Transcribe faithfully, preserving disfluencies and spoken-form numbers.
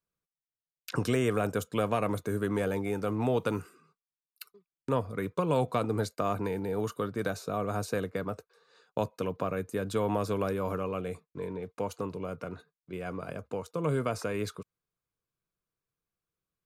Cleveland, jos tulee varmasti hyvin mielenkiintoinen. Muuten, no riippuen loukkaantumisesta, niin, niin uskon, että idässä on vähän selkeämmät otteluparit ja Joe Mazzulan johdolla, niin, niin, niin Boston tulee tämän viemään ja Boston on hyvässä iskussa.